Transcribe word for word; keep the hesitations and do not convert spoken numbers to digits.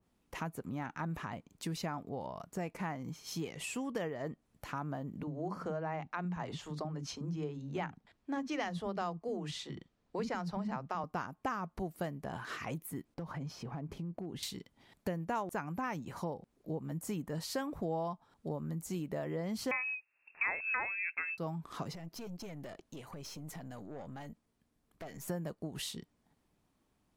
他怎么样安排，就像我在看写书的人他们如何来安排书中的情节一样。那既然说到故事，我想从小到大大部分的孩子都很喜欢听故事，等到长大以后，我们自己的生活，我们自己的人生中，好像渐渐的也会形成了我们本身的故事。